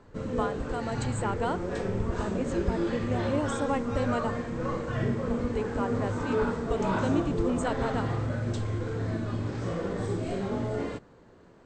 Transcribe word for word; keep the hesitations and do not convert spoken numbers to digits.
बांधकामाची जागा पाणी झपाटलेली आहे असं वाटतंय मला. बहुतेक काल रात्री बघितलं मी तिथून जाताना.